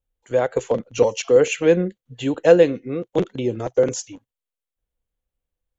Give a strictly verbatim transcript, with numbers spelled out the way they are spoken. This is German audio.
Werke von George Gershwin, Duke Ellington und Leonard Bernstein.